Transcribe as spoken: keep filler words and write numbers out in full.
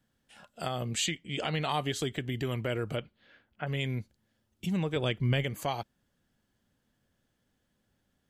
Um, she, I mean, obviously could be doing better, but I mean, even look at like Megan Fox.